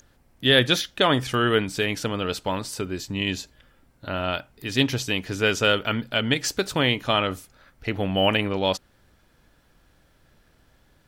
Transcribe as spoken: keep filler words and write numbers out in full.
Yeah, just going through and seeing some of the response to this news uh, is interesting because there's a, a, a mix between kind of people mourning the loss